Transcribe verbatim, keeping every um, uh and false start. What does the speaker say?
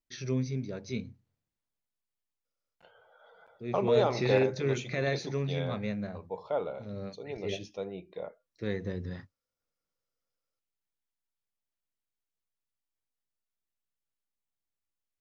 市中心比较近，所以说其实就是开在市中心旁边的，呃，对对对。